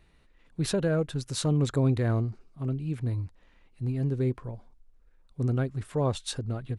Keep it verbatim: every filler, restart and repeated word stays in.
We set out as the sun was going down on an evening in the end of April, when the nightly frosts had not yet